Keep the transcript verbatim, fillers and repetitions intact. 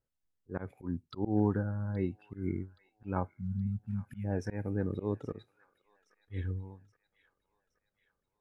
la cultura y que la forma propia de ser de nosotros, pero